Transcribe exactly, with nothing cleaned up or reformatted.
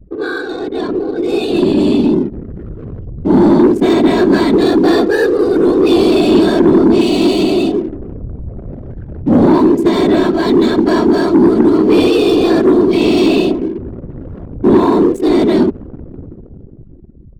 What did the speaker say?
நாதமுதே ஓம் சரவண பவ குருவே அருவே ஓம் சரவண பவ குருவே அருவே ஓம் சரவண